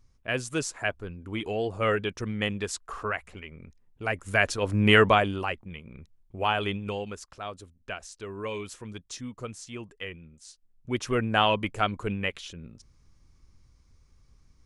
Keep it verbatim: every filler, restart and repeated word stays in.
As this happened, we all heard a tremendous crackling, like that of nearby lightning, while enormous clouds of dust arose from the two concealed ends, which were now become connections.